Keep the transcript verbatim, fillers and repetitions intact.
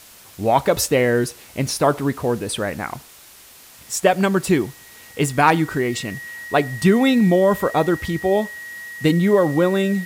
Walk upstairs and start to record this right now. Step number two is value creation. Like doing more for other people than you are willing